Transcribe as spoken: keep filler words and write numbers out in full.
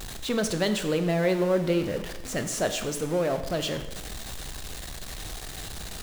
She must eventually marry Lord David, since such was the royal pleasure.